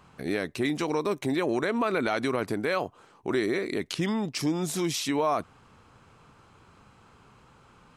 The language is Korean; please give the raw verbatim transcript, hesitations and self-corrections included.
예, 개인적으로도 굉장히 오랜만에 라디오를 할 텐데요. 우리 예, 김준수 씨와